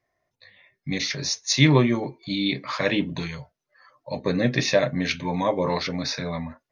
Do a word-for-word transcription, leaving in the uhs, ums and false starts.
Між Сцілою і Харібдою — опинитися між двома ворожими силами